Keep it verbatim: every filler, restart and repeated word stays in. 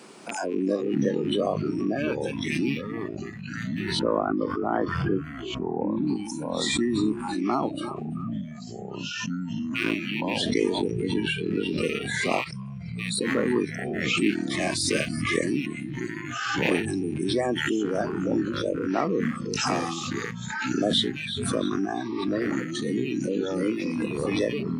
I know there's automatically, so I'm obliged to see him out. Skates are produced a little soft, so by with shooting cassette again. And you can't do that when you have another uh, message from a man who made it, and they forget it.